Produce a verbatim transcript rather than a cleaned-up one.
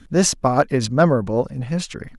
This spot is memorable in history.